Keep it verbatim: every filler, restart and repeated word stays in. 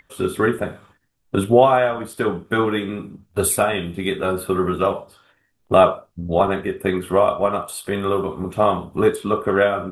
This rethink is why are we still building the same to get those sort of results? Like, why not get things right? Why not spend a little bit more time? Let's look around